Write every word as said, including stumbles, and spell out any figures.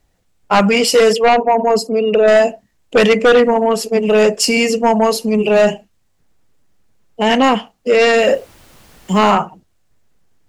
अभी शेजवान मोमोज मिल रहा है, पेरी पेरी मोमोज मिल रहा है, चीज मोमोज मिल रहा है है ना ये। हाँ